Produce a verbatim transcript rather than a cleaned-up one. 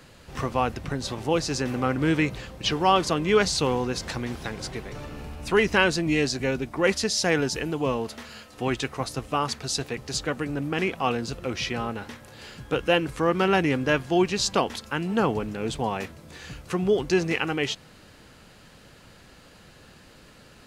provide the principal voices in the Moana movie, which arrives on U S soil this coming Thanksgiving. three thousand years ago, the greatest sailors in the world voyaged across the vast Pacific, discovering the many islands of Oceania. But then, for a millennium, their voyages stopped, and no one knows why. From Walt Disney Animation